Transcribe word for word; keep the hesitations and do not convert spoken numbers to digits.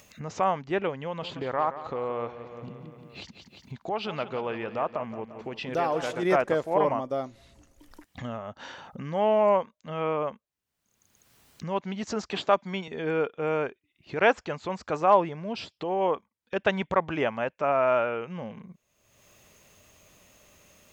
на самом деле у него нашли рак э, кожи на голове, да, там вот очень да, редкая очень редкая форма. форма да. э, но, э, но вот медицинский штаб э, э, Redskins, он сказал ему, что это не проблема, это, ну,